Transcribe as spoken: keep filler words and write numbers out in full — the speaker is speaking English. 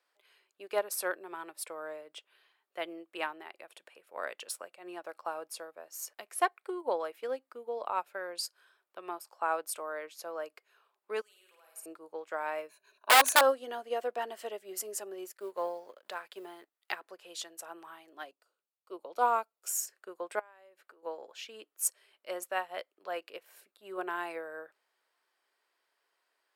you get a certain amount of storage. Then beyond that, you have to pay for it, just like any other cloud service. Except Google. I feel like Google offers the most cloud storage, so like really utilizing Google Drive. Also, you know, the other benefit of using some of these Google document applications online, like Google Docs, Google Drive, Google Sheets, is that like if you and I are